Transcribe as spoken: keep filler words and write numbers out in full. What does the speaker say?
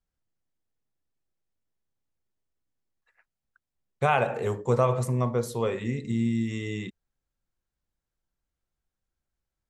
Cara, eu tava conversando com uma pessoa aí.